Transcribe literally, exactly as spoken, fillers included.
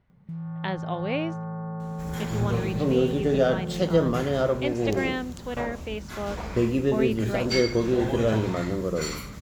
As always, if you want to reach 형 me, you 여기저기 can 아- find me 최대한 on 많이 알아보고 Instagram, Twitter, Facebook, or you 백이백이지 can write 싼데 me. 거기 들어가는 게 맞는 거라고.